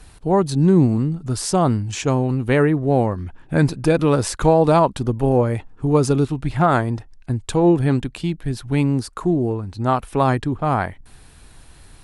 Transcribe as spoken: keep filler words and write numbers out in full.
Towards noon the sun shone very warm, and Daedalus called out to the boy, who was a little behind, and told him to keep his wings cool and not fly too high.